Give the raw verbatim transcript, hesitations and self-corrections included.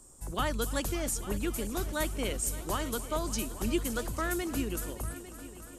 Why look like this when you can look like this? Why look bulgy when you can look firm and beautiful?